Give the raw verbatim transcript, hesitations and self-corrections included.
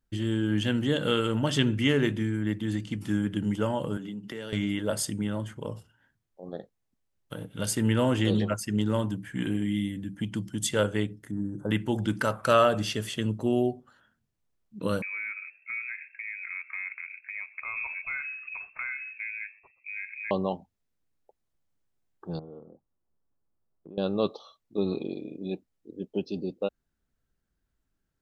Je- j'aime bien, euh, moi j'aime bien les deux, les deux équipes de, de Milan, euh, l'Inter et l'A C Milan, tu vois. Ouais, Ouais, l'A C Milan, j'ai ouais, aimé j'aime. l'A C Milan depuis, euh, depuis tout petit avec, euh, à l'époque de Kaka, de Shevchenko. Ouais. Oh non, euh, il y a un autre, euh, les, les petits détails.